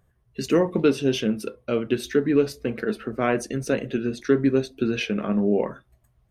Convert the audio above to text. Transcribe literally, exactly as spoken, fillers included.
Historical Positions of Distributivist Thinkers provides insight into the distributivist position on war.